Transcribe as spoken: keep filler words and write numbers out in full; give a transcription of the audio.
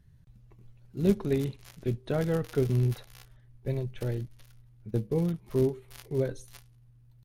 Luckily, the dagger couldn't penetrate the bulletproof vest.